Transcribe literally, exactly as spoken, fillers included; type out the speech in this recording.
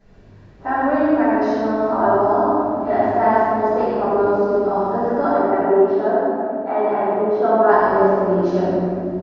Tambourine practitioners, however, can assess prostate problems with a physical examination and an initial blood investigation.